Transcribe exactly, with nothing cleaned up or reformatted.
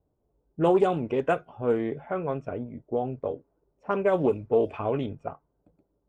老友唔記得去香港仔漁光道參加緩步跑練習